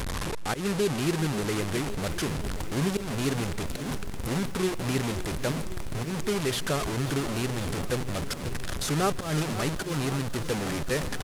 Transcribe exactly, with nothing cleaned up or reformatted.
ஐந்து நீர்மின் நிலையங்கள் மற்றும் உளியல் நீர்மின் திட்டம், ஊற்று நீர்மின் திட்டம், முல்டே லெஷ்கா ஒன்று நீர்மின் திட்டம் மற்றும் சுனாபானி மைக்ரோ நீர்மின் திட்டம் உள்ளிட்ட